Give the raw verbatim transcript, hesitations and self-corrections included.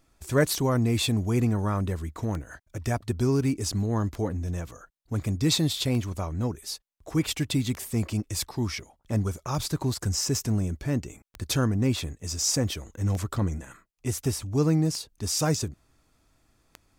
threats to our nation waiting around every corner, adaptability is more important than ever. When conditions change without notice, quick strategic thinking is crucial. And with obstacles consistently impending, determination is essential in overcoming them. It's this willingness, decisive...